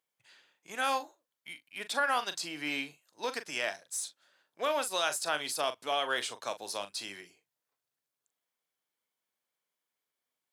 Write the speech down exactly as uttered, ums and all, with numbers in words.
You know, you, you turn on the T V, look at the ads. When was the last time you saw biracial couples on T V?